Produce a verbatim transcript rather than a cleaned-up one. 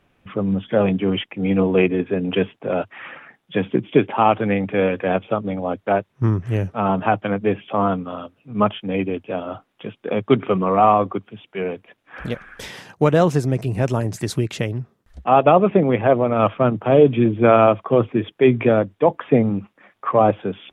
from Australian Jewish communal leaders, and just uh, just it's just heartening to, to have something like that mm, yeah. um, happen at this time. Uh, much needed, uh, just uh, good for morale, good for spirit. Yeah. What else is making headlines this week, Shane? Uh, the other thing we have on our front page is, uh, of course, this big uh, doxing crisis.